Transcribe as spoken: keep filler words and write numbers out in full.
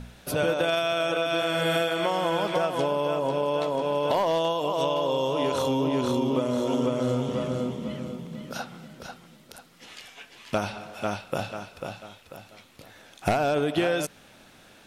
در ما دوای خوی خوبم. به به به هرگز